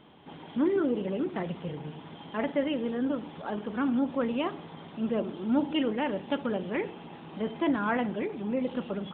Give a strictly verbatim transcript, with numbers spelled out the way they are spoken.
நுண்ணுயிர்களையும் தடுக்கிறது. அடுத்தது இதிலிருந்து அதுக்கப்புறம் மூக்கு வழியாக இங்கே மூக்கில் உள்ள இரத்த குழல்கள், இரத்த நாளங்கள் உள்ளிழுக்கப்படும்